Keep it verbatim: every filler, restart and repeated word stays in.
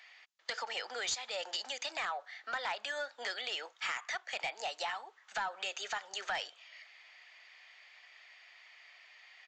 Tôi không hiểu người ra đề nghĩ như thế nào mà lại đưa ngữ liệu hạ thấp hình ảnh nhà giáo vào đề thi văn như vậy.